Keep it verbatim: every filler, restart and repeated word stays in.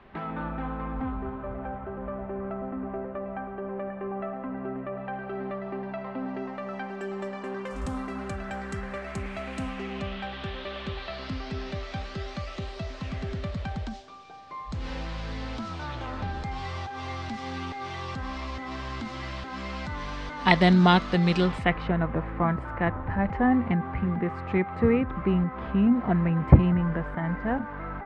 I then marked the middle section of the front skirt pattern and pinned the strip to it, being keen on maintaining the center.